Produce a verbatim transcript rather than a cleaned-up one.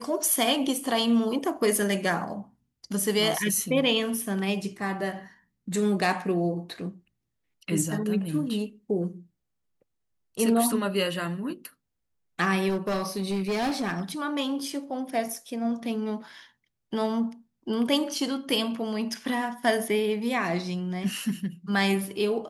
consegue extrair muita coisa legal. Você vê a Nossa, sim, diferença, né, de cada, de um lugar para o outro. Isso é muito exatamente. rico. E Você não, costuma viajar muito? ah, eu gosto de viajar. Ultimamente, eu confesso que não tenho, não, não tenho tido tempo muito para fazer viagem, né? Mas eu